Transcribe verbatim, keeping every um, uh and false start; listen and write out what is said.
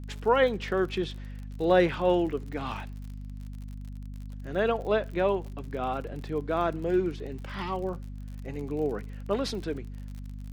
Praying churches lay hold of God. And they don't let go of God until God moves in power and in glory. Now listen to me.